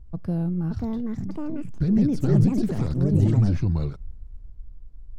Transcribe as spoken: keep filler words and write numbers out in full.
Macht. Wenn ihr zweiundsiebzig fragt, legen Sie schon mal.